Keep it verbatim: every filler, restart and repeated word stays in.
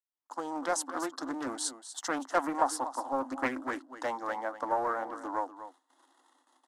Clinging desperately to the noose, strained every muscle to hold the great weight dangling at the lower end of the rope.